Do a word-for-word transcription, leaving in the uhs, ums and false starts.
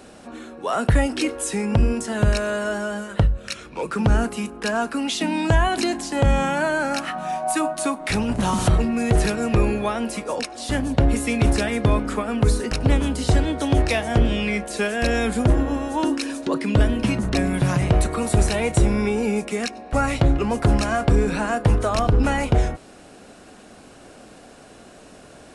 ว่าใครคิดถึงเธอมองเข้ามาที่ตาของฉันแล้วจะเจอทุกๆคำตอบมือเธอมาวางที่อกฉันให้สิ่งในใจบอกความรู้สึกนั้นที่ฉันต้องการให้เธอรู้ว่ากำลังคิดอะไรทุกความสงสัยที่มีเก็บไว้แล้วมองเข้ามาเพื่อหาคำตอบไหม